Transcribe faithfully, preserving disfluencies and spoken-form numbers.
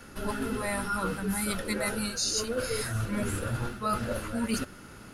ngo kuba yahabwa amahirwe na benshi mu bakurikira